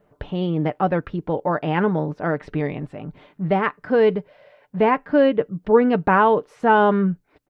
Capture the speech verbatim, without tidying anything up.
pain that other people or animals are experiencing. That could, that could bring about some